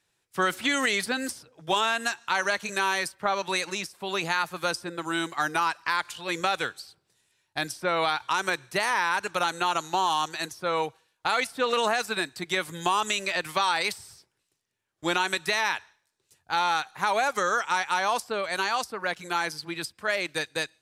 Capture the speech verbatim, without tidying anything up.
For a few reasons. One, I recognize probably at least fully half of us in the room are not actually mothers. And so uh, I'm a dad, but I'm not a mom. And so I always feel a little hesitant to give momming advice when I'm a dad. Uh, however, I, I also, and I also recognize as we just prayed that, that